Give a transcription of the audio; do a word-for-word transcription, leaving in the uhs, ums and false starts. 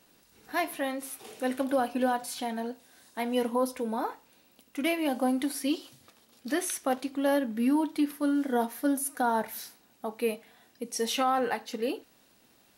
Hi friends, welcome to Ahilu Arts channel. I am your host Uma. Today we are going to see this particular beautiful ruffle scarf. Okay, it's a shawl actually.